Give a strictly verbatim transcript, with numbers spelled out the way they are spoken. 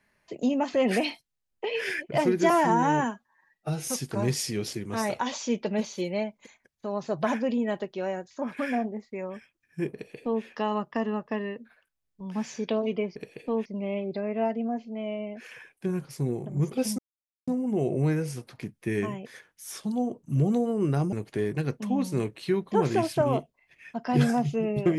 言いませんね。それじですね、ゃあ、アッシーとメッそっか。シーを知りましはい、アた。ッシーとメッシーね。そうそう、バブリーな時は、やそうなんですよ。へえ。そうか、分かる分かる。面白いです。えそうすね、色々ありますね。で、なんかその、でも、すう昔ん。のものを思い出した時って、はい。そのものの名前なくて、なんか当時うん。の記憶そうまで一緒にそうそう、分かります。